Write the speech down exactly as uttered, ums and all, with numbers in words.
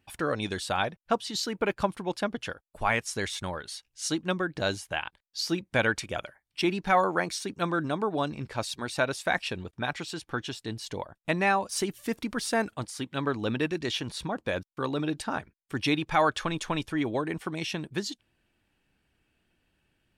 softer on either side, helps you sleep at a comfortable temperature, quiets their snores. Sleep Number does that. Sleep better together. J D Power ranks Sleep Number number one in customer satisfaction with mattresses purchased in-store. And now, save fifty percent on Sleep Number limited edition smart beds for a limited time. For J D Power twenty twenty-three award information, visit